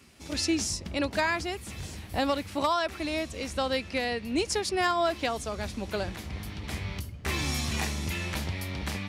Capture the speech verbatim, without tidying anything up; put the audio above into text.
precies in elkaar zit. En wat ik vooral heb geleerd is dat ik uh, niet zo snel geld zal gaan smokkelen.